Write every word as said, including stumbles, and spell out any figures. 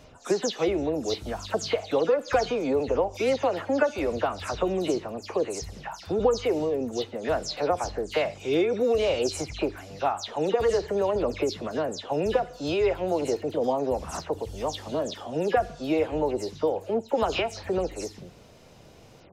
그래서 저희 유무는 무엇이냐? 첫째, 여덟 가지 유형대로 최소한 한 가지 유형당 다섯 문제 이상은 풀어야 되겠습니다. 두 번째 유무는 무엇이냐면 제가 봤을 때 대부분의 에이치에스케이 강의가 정답에 대한 설명은 명쾌했지만은 정답 이외의 항목에 대해서는 넘어가는 경우가 많았었거든요. 저는 정답 이외의 항목에 대해서 꼼꼼하게 설명드리겠습니다.